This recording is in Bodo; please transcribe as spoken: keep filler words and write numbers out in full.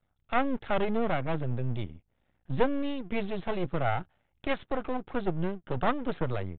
आं थारैनो रागा जोंदों दि जोंनि बिजिरसालिफोरा केसफोरखौ फोजोबनो गोबां बोसोर लायो।